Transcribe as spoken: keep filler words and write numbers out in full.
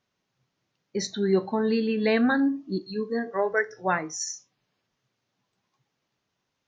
Estudió con Lilli Lehmann y Eugen Robert Weiss.